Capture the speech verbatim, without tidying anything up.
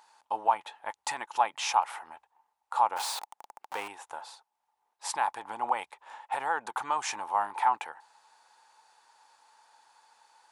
A white, actinic light shot from it, caught us, bathed us. Snap had been awake, had heard the commotion of our encounter.